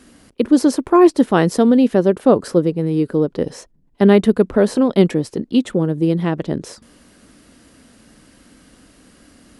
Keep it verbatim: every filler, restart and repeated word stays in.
It was a surprise to find so many feathered folks living in the eucalyptus, and I took a personal interest in each one of the inhabitants.